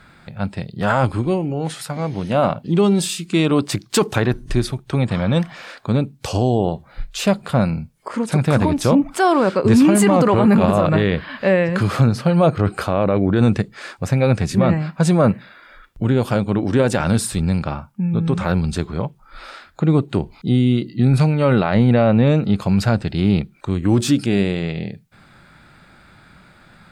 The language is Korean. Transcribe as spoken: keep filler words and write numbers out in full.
한테 야 그거 뭐 수상한 뭐냐 이런 식으로 직접 다이렉트 소통이 되면은 그거는 더 취약한 그렇죠. 상태가 그건 되겠죠. 진짜로 약간 음지로 들어가는 그럴까? 거잖아요. 예. 네. 그건 설마 그럴까라고 우려는 되, 생각은 되지만 네. 하지만 우리가 과연 그걸 우려하지 않을 수 있는가 음. 또 다른 문제고요. 그리고 또 이 윤석열 라인이라는 이 검사들이 그 요직에